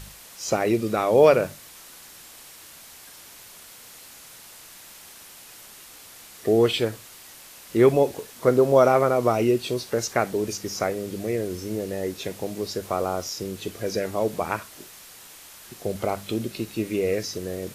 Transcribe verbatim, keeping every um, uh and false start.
saído da hora, poxa, eu, quando eu morava na Bahia tinha uns pescadores que saíam de manhãzinha, né? Aí tinha como você falar assim, tipo, reservar o barco e comprar tudo que, que viesse, né?